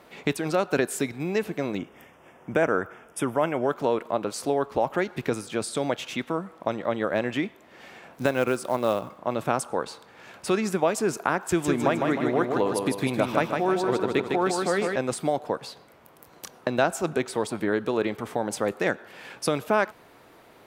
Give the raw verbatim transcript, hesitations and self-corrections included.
It turns out that it's significantly better to run a workload on a slower clock rate because it's just so much cheaper on your, on your energy than it is on a, on a fast cores. So these devices actively migrate your workloads between the high cores or the big cores, sorry, and the small cores. And that's a big source of variability in performance right there. So in fact,